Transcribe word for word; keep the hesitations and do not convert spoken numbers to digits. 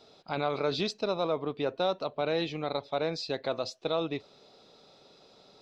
En el registre de la propietat apareix una referència cadastral diferent.